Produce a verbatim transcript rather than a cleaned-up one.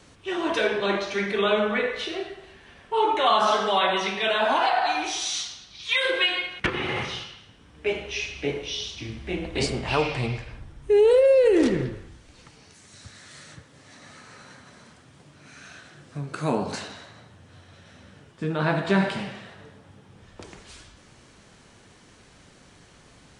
No, I don't like to drink alone, Richard. One glass of wine isn't going to hurt, you stupid bitch. Bitch, bitch, stupid bitch. Isn't helping. Ooh. I'm cold. Didn't I have a jacket?